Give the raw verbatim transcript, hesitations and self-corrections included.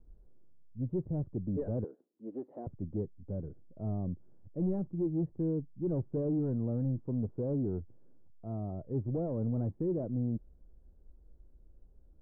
You just have to be yeah. better. You just have to get better. Um, and you have to get used to, you know, failure and learning from the failure uh, as well. And when I say that, meaning